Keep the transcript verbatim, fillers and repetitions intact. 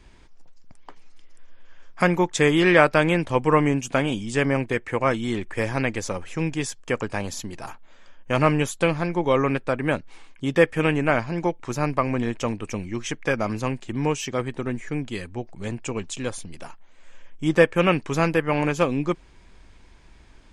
한국 제일 야당인 더불어민주당의 이재명 대표가 이일 괴한에게서 흉기 습격을 당했습니다. 연합뉴스 등 한국 언론에 따르면 이 대표는 이날 한국 부산 방문 일정 도중 육십 대 남성 김모 씨가 휘두른 흉기에 목 왼쪽을 찔렸습니다. 이 대표는 부산대병원에서 응급